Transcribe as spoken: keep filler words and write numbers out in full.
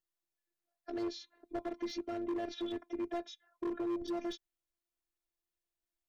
A més, va participar en diverses activitats organitzades